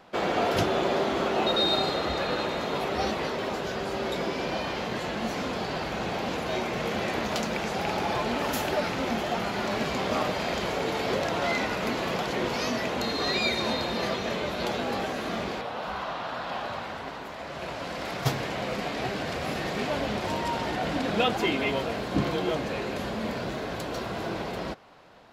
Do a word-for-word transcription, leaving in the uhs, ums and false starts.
Non T V, wasn't it?